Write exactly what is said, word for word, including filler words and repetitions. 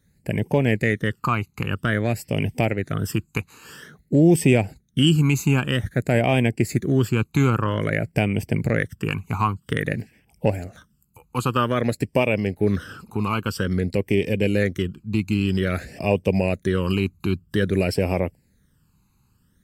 Tänne koneet ei tee kaikkea ja päinvastoin, että tarvitaan sitten uusia ihmisiä ehkä tai ainakin sit uusia työrooleja tämmöisten projektien ja hankkeiden ohella. Osataan varmasti paremmin kuin, kuin aikaisemmin. Toki edelleenkin digiin ja automaatioon liittyy tietynlaisia harjoitteita.